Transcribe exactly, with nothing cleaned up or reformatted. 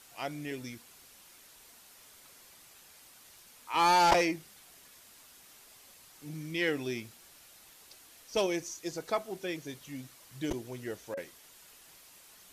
I nearly... I nearly... So it's it's a couple things that you do when you're afraid.